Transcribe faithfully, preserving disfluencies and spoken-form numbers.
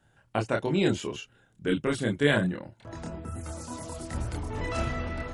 hasta comienzos del presente año.